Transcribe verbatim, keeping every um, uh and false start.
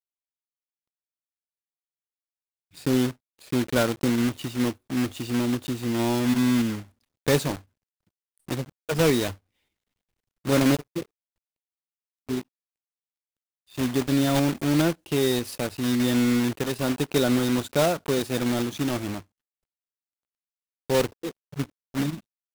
Sí, sí, claro, tiene muchísimo, muchísimo, muchísimo mm, peso. Eso no lo sabía. Bueno, me- sí, sí, yo tenía un- una que es así bien interesante, que la nuez moscada puede ser un alucinógeno. Porque